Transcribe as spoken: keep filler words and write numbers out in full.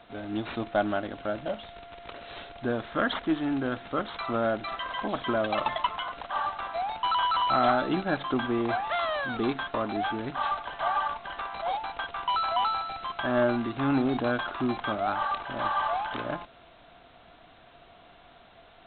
the new Super Mario Brothers. The first is in the first world, fourth level. Uh, you have to be big for this glitch, and you need a Koopa. Yes, yes.